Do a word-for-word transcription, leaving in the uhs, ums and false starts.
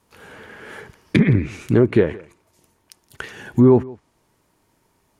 Okay. We will